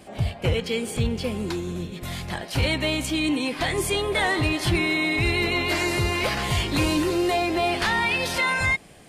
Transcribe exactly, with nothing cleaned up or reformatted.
的真心真意，他却背弃你狠心的离去。